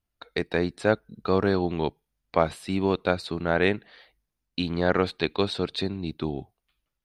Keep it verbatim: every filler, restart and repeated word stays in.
eta hitzak gaur egungo pasibotasunaren inarrosteko sortzen ditugu.